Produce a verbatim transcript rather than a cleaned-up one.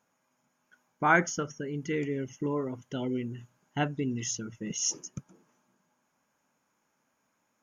Parts of the interior floor of Darwin have been resurfaced.